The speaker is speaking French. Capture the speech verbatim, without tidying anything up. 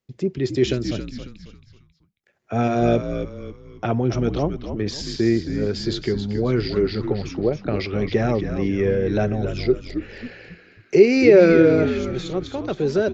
PlayStation cinq. Euh, à moins que je me trompe, mais c'est euh, c'est ce que moi je, je conçois quand je regarde les, euh, l'annonce du jeu. Et euh, je me suis rendu compte en faisant